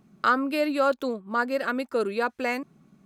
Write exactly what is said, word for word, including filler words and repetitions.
आमगेर यो तूं मागीर आमी करुया प्लॅन.